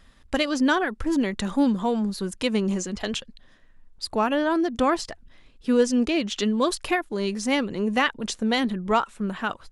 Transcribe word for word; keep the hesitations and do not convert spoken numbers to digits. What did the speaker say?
But it was not our prisoner to whom Holmes was giving his attention. Squatted on the doorstep, he was engaged in most carefully examining that which the man had brought from the house.